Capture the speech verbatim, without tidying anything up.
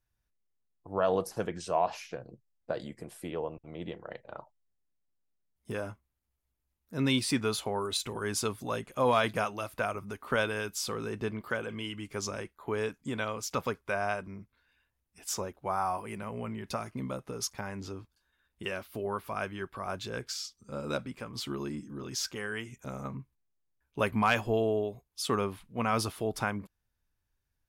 relative exhaustion that you can feel in the medium right now. Yeah. And then you see those horror stories of like, oh, I got left out of the credits, or they didn't credit me because I quit, you know, stuff like that. And it's like, wow, you know, when you're talking about those kinds of, yeah, four or five year projects, uh, that becomes really, really scary. Um, like my whole sort of, when I was a full-time,